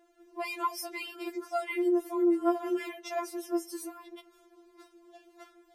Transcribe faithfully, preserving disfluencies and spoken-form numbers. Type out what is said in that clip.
weight also being included in the formula when the chassis was designed.